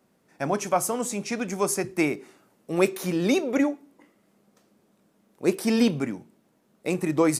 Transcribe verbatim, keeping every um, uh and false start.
É motivação no sentido de você ter um equilíbrio, um equilíbrio entre dois